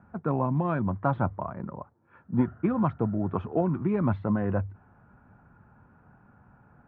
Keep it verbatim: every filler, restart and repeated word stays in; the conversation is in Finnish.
ajatellaan maailman tasapainoa, niin ilmastonmuutos on viemässä meidät